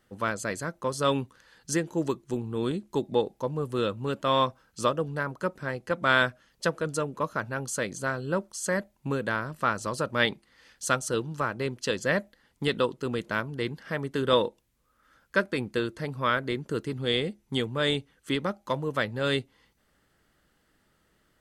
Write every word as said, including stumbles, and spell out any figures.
và rải rác có dông. Riêng khu vực vùng núi, cục bộ có mưa vừa, mưa to, gió Đông Nam cấp hai, cấp ba. Trong cơn dông có khả năng xảy ra lốc, sét, mưa đá và gió giật mạnh. Sáng sớm và đêm trời rét, nhiệt độ từ mười tám đến hai mươi tư độ. Các tỉnh từ Thanh Hóa đến Thừa Thiên Huế, nhiều mây, phía Bắc có mưa vài nơi.